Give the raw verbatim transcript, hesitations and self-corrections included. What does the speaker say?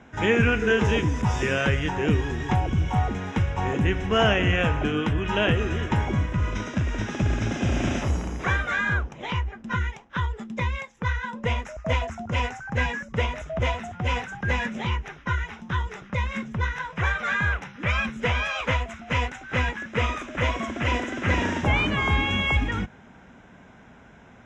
मेरुनजिम ल्याइदेऊ मेरी मायालुलाई